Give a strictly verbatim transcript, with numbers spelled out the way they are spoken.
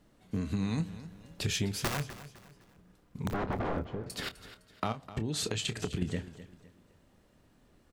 Mhm. Teším sa. A plus ešte kto príde?